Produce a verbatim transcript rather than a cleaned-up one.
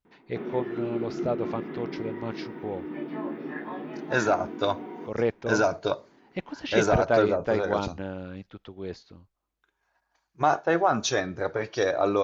e con lo stato fantoccio del Manchukuo, Esatto, corretto? esatto, E cosa c'entra esatto, Tai- esatto, sai cosa Taiwan c'è? eh, in tutto questo? Ma Taiwan c'entra perché allora